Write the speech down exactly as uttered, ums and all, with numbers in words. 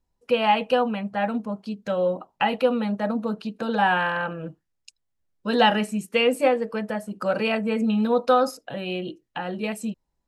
que hay que aumentar un poquito, hay que aumentar un poquito la, mm, pues la resistencia, haz de cuenta, si corrías diez minutos, el- al día siguiente